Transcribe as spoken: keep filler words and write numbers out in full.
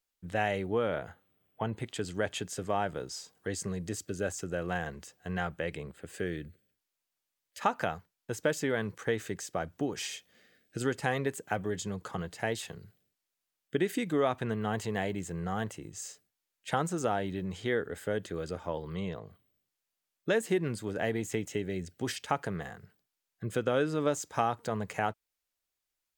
They were. One pictures wretched survivors, recently dispossessed of their land and now begging for food. Tucker, especially when prefixed by bush, has retained its Aboriginal connotation. But if you grew up in the nineteen eighties and nineties, chances are you didn't hear it referred to as a whole meal. Les Hiddens was A B C T V's Bush Tucker man, and for those of us parked on the couch